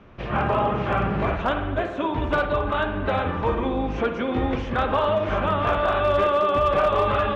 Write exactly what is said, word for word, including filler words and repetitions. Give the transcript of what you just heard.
نباشم وطن بسوزد و من در خروش و جوش نباشم